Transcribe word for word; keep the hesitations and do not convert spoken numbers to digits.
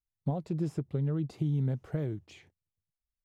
multidisciplinary team approach.